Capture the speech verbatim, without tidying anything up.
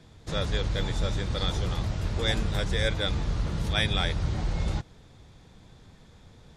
Organisasi internasional, U N H C R dan lain-lain.